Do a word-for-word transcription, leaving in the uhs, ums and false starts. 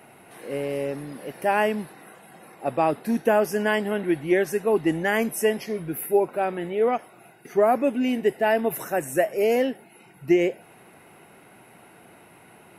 um, a time about two thousand nine hundred years ago, the ninth century before Common Era, probably in the time of Hazael, the